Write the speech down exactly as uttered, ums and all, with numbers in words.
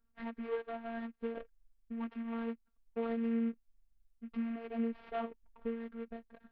Have you ever had it? Would you like for me? Did you make any self-good, Rebecca?